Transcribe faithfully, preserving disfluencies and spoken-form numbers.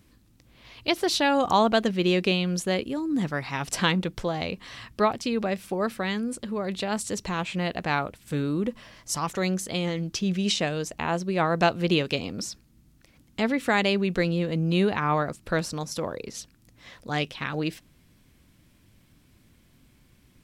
It's a show all about the video games that you'll never have time to play, brought to you by four friends who are just as passionate about food, soft drinks, and T V shows as we are about video games. Every Friday, we bring you a new hour of personal stories, like how we've